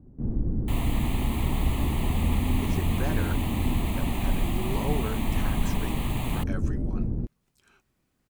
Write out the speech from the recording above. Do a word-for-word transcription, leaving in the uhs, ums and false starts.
Is it better that we have a lower tax rate for everyone?